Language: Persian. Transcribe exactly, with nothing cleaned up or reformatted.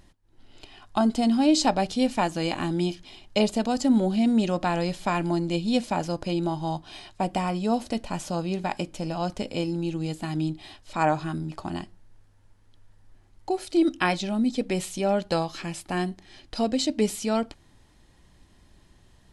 آنتن‌های شبکه فضای عمیق ارتباط مهمی رو برای فرماندهی فضاپیماها و دریافت تصاویر و اطلاعات علمی روی زمین فراهم می‌کنند. گفتیم اجرامی که بسیار داغ هستند، تابش بسیار